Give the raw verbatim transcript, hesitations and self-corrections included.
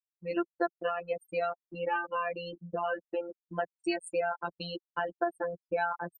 विलुप्तप्रायस्य मीरावाड़ी dolphin मत्स्यस्य अपि अल्पसंख्या अस्ति।